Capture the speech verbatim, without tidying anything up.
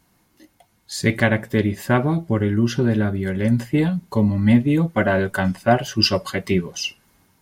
Se caracterizaba por el uso de la violencia como medio para alcanzar sus objetivos.